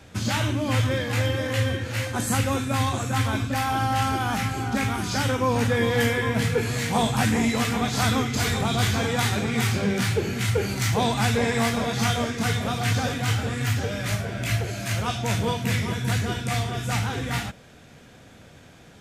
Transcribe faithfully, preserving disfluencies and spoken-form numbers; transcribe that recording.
محشر بوده اسدالله دمنده که محشر بوده ها علیون و شرون کیف بشر یعنیشه ها علیون و شرون کیف بشر یعنیشه ربه بین تجلا و زهر